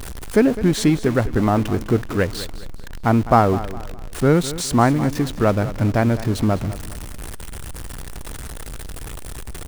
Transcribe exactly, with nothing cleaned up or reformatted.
Philip received the reprimand with good grace, and bowed, first smiling at his brother and then at his mother.